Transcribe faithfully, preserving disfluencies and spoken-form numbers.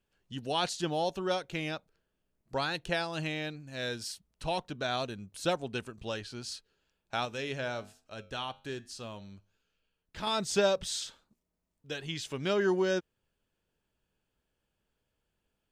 You've watched him all throughout camp. Brian Callahan has talked about in several different places how they have adopted some concepts that he's familiar with.